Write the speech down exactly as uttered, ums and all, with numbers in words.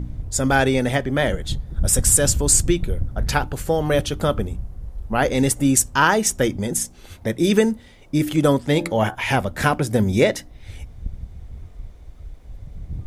somebody in a happy marriage, a successful speaker, a top performer at your company, right? And it's these I statements that even if you don't think or have accomplished them yet,